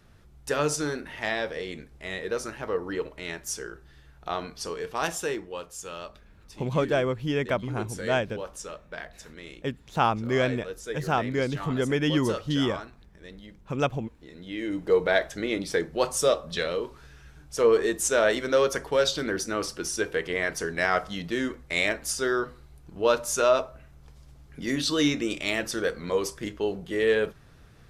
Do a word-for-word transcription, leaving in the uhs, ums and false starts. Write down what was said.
doesn't have a it doesn't have a real answer. Um, so if I say what's up to ผมเข้าใจว่าพี่จะกลับมาหาผมได้แต่ไอ้สามเดือนเนี่ยไอ้สามเดือนที่ผมจะไม่ได้อยู่กับพี่อ่ะสำหรับผม and you go back to me and you say what's up Joe. So it's uh, even though it's a question, there's no specific answer. Now if you do answer what's up, usually the answer that most people give